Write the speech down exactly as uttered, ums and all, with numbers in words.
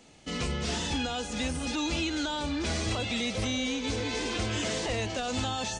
На звезду и нам погляди, это наш